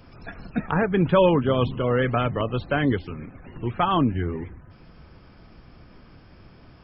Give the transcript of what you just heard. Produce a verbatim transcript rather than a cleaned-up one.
I have been told your story by Brother Stangerson, who found you.